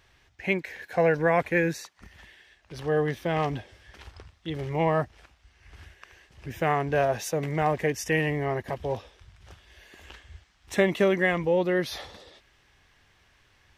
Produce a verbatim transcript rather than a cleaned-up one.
pink colored rock is, is where we found even more. We found uh, some malachite staining on a couple ten kilogram boulders.